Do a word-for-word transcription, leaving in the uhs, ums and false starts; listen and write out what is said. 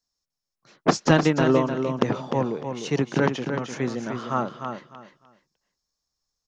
Standing alone in the hallway, she regretted not raising a hand.